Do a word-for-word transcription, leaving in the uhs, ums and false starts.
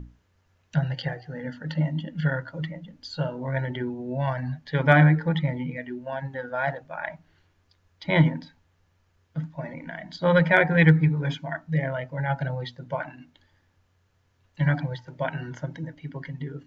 on the calculator for tangent, for a cotangent. So we're going to do one, to evaluate cotangent, you got to do one divided by tangent of zero point eight nine. So the calculator people are smart. They're like, we're not going to waste the button. They're not going to waste the button on something that people can do